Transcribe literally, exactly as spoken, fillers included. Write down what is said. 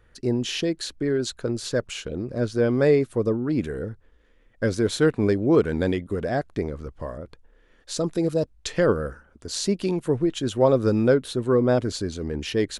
in Shakespeare's conception as there may for the reader, as there certainly would in any good acting of the part, something of that terror, the seeking for which is one of the notes of romanticism in Shakespeare.